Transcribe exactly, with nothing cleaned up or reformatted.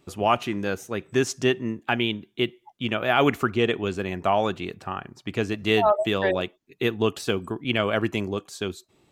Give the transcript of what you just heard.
was watching this, like this didn't, I mean, it, you know, I would forget it was an anthology at times because it did oh, feel great. like it looked so, you know, everything looked so